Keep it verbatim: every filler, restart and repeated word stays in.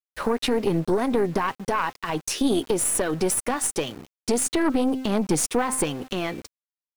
tortured in Blender dot dot it is so disgusting, disturbing and distressing, and